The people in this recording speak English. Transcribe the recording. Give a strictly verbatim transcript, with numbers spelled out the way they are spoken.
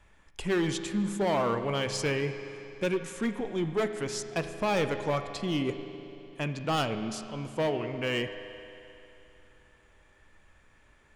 carries too far when I say that it frequently breakfasts at five o'clock tea and dines on the following day.